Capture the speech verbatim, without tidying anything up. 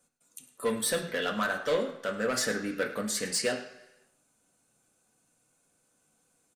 Com sempre, la marató també va servir per conscienciar